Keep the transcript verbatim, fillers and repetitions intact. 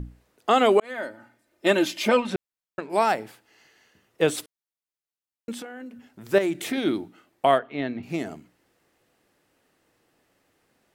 unaware and has chosen a different life, as far as concerned, they too are in him.